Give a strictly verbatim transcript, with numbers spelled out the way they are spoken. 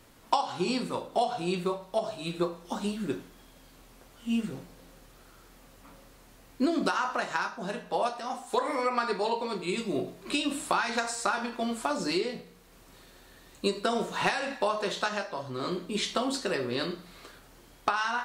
Horrível, horrível, horrível, horrível. Horrível. Não dá pra errar com Harry Potter, é uma forma de bola, como eu digo. Quem faz já sabe como fazer. Então, Harry Potter está retornando, estão escrevendo para